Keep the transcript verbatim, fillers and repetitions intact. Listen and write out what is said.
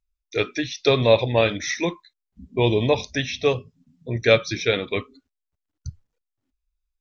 Der Dichter nahm einen Schluck, wurde noch dichter und gab sich einen Ruck.